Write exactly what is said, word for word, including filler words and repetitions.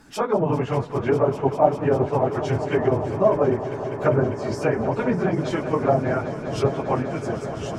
Czego możemy się spodziewać po partii Jarosława Kaczyńskiego w nowej kadencji Sejmu? O tym między innymi dzisiaj w programie Rzecz o Polityce.